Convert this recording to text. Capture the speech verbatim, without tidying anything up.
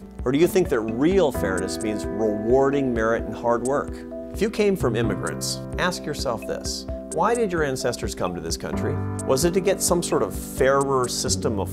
Or do you think that real fairness means rewarding merit and hard work? If you came from immigrants, ask yourself this: why did your ancestors come to this country? Was it to get some sort of fairer system of